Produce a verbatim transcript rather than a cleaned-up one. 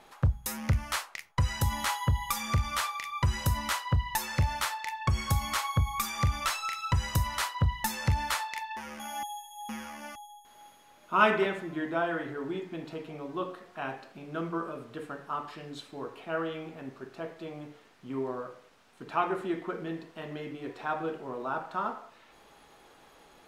Hi, Dan from Gear Diary here. We've been taking a look at a number of different options for carrying and protecting your photography equipment and maybe a tablet or a laptop.